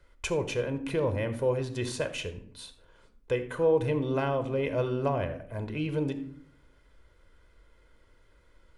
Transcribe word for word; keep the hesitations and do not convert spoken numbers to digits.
torture and kill him for his deceptions. They called him loudly a liar, and even the